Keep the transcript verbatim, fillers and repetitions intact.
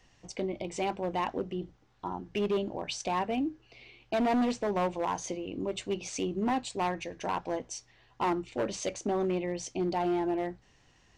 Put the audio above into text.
It's going to, example of that would be um, beating or stabbing. And then there's the low velocity, in which we see much larger droplets, um, four to six millimeters in diameter.